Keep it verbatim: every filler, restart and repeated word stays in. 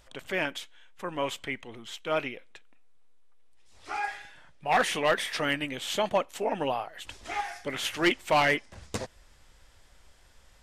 self-defense for most people who study it. Martial arts training is somewhat formalized, but a street fight